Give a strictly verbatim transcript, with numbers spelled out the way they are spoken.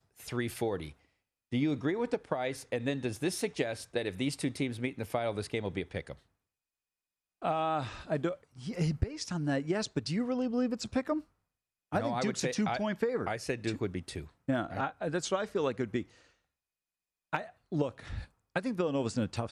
three forty. Do you agree with the price? And then does this suggest that if these two teams meet in the final, this game will be a pick 'em? Uh, I don't. Yeah, based on that, yes. But do you really believe it's a pick 'em? I no, think Duke's I a two-point favorite. I said Duke would be two. Yeah, right? I, that's what I feel like it would be. I look. I think Villanova's in a tough